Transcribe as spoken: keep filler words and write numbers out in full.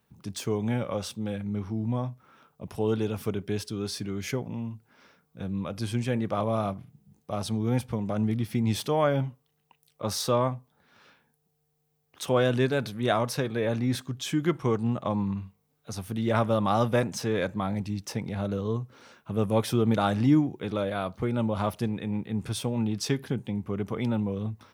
det tunge, også med, med humor, og prøvede lidt at få det bedste ud af situationen. Um, og det synes jeg egentlig bare var, bare som udgangspunkt, bare en virkelig fin historie. Og så tror jeg lidt, at vi aftalte, at jeg lige skulle tygge på den, om, altså fordi jeg har været meget vant til, at mange af de ting, jeg har lavet, har været vokset ud af mit eget liv, eller jeg på en eller anden måde har haft en, en, en personlig tilknytning på det på en eller anden måde.